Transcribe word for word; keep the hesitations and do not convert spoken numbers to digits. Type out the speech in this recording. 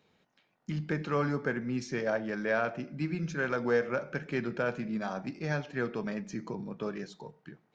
Il petrolio permise agli alleati di vincere la guerra perché dotati di navi e altri automezzi con motori a scoppio.